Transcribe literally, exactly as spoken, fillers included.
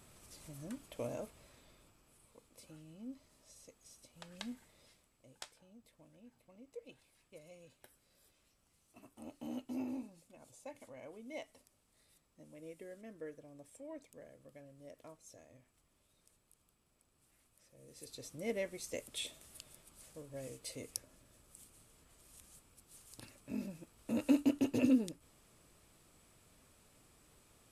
ten, twelve, fourteen, sixteen, eighteen, twenty, twenty-three. Yay. Now the second row we knit. And we need to remember that on the fourth row we're going to knit also. So this is just knit every stitch for row two.